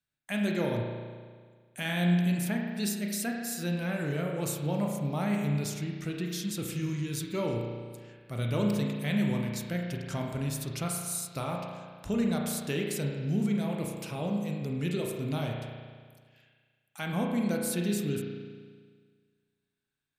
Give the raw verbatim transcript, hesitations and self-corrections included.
And they go on. And in fact, this exact scenario was one of my industry predictions a few years ago. But I don't think anyone expected companies to just start pulling up stakes and moving out of town in the middle of the night. I'm hoping that cities will